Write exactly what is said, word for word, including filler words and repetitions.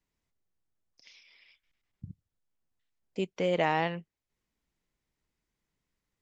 literal.